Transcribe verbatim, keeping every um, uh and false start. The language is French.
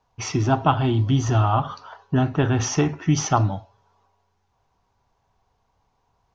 Et ces appareils bizarres l'intéressaient puissamment.